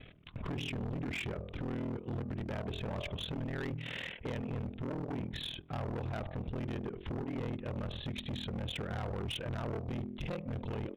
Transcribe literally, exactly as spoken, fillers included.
Christian leadership through Liberty Baptist Theological Seminary, and in four weeks I will have completed forty-eight of my sixty semester hours, and I will be technically